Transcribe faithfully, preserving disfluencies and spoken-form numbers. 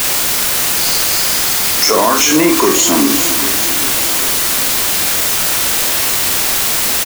George Nicholson.